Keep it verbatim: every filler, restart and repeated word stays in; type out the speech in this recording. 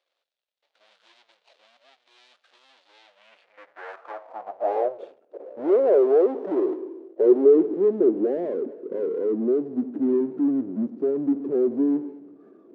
Yeah, I like it. I like him a lot. I, I love the character, he defended the cover.